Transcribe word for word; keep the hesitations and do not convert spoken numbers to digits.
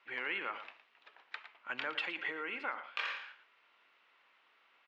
here either. And no tape here either.